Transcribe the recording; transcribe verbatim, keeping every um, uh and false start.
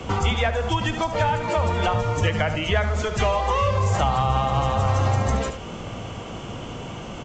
Il y a de tout, du Coca-Cola, des Cadillacs, ce corps, ça.